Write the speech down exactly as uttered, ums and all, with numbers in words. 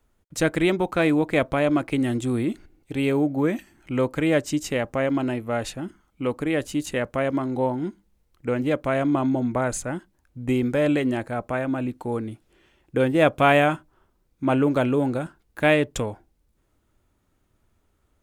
Chak riembo ka iwuok e apaya ma Kinyanjui, rie ugwe, lokri achich e apaya ma Naivasha, lokri achich e apaya ma Ngong, donji e apaya ma Mombasa, dhi mbele nyaka apaya ma Likoni. Donji e apaya ma Lunga Lunga, kaeto